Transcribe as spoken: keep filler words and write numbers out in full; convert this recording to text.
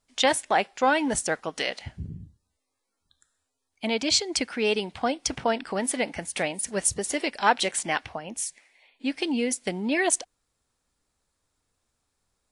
just like drawing the circle did. In addition to creating point-to-point coincident constraints with specific object snap points, you can use the nearest